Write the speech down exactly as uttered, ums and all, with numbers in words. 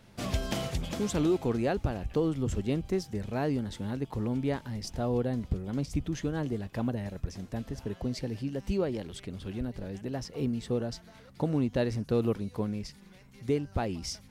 Un saludo cordial para todos los oyentes de Radio Nacional de Colombia a esta hora en el programa institucional de la Cámara de Representantes Frecuencia Legislativa y a los que nos oyen a través de las emisoras comunitarias en todos los rincones del país.